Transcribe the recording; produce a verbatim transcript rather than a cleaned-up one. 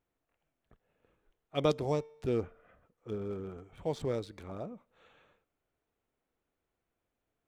À ma droite, euh, Françoise Grard.